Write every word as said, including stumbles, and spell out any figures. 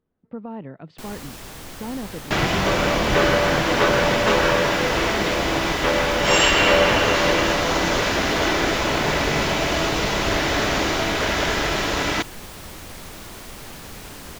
Provider of Spartan. Sign up at